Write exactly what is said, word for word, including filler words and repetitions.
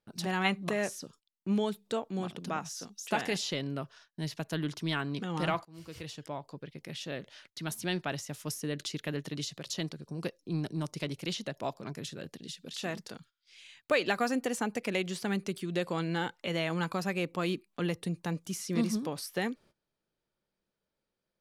cioè, veramente basso. molto molto, molto basso, basso. sta cioè... crescendo rispetto agli ultimi anni, no, però comunque cresce poco, perché cresce, l'ultima stima mi pare sia fosse del circa del tredici per cento, che comunque in, in ottica di crescita è poco, una crescita del tredici per cento. Certo. Poi la cosa interessante è che lei giustamente chiude con, ed è una cosa che poi ho letto in tantissime mm-hmm. risposte,